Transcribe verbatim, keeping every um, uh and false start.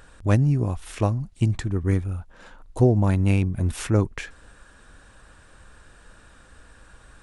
When you are flung into the river, call my name and float.